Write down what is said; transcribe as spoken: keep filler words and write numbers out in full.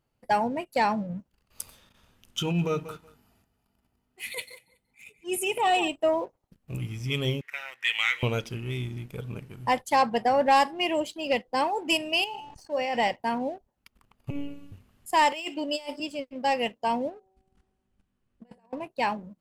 बताओ मैं क्या हूँ। चुंबक। इजी था ये तो। इजी नहीं था, दिमाग होना चाहिए इजी करने के लिए। अच्छा आप बताओ, रात में रोशनी करता हूँ, दिन में सोया रहता हूँ, सारी दुनिया की चिंता करता हूँ। बताओ मैं क्या हूँ।